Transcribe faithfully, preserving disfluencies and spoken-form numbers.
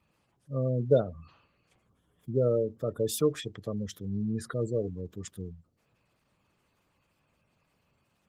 А, да, я так осекся, потому что не сказал бы то, что